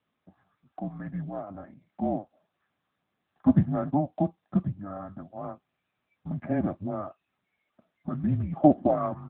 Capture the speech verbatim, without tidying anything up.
ก็ไม่ได้ว่าอะไรก็ก็เป็นงานก็ก็ก็เป็นงานแต่ว่ามันแค่แบบว่ามันไม่มีข้อความ